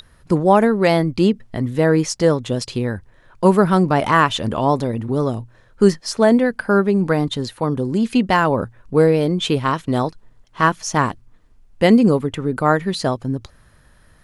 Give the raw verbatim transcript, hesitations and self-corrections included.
The water ran deep and very still just here, overhung by ash and alder and willow, whose slender curving branches formed a leafy bower wherein she half knelt, half sat, bending over to regard herself in the